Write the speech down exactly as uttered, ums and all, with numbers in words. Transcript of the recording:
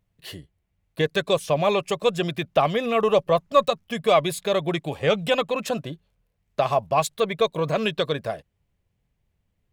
କେତେକ ସମାଲୋଚକ ଯେମିତି ତାମିଲନାଡୁର ପ୍ରତ୍ନତାତ୍ତ୍ୱିକ ଆବିଷ୍କାରଗୁଡ଼ିକୁ ହେୟଜ୍ଞାନ କରୁଛନ୍ତି, ତାହା ବାସ୍ତବିକ କ୍ରୋଧାନ୍ୱିତ କରିଥାଏ।